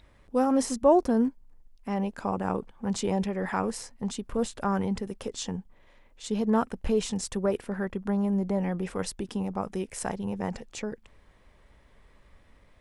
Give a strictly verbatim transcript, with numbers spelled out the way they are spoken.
"Well, Missus Bolton," Annie called out when she entered her house, and she pushed on into the kitchen. She had not the patience to wait for her to bring in the dinner before speaking about the exciting event at church.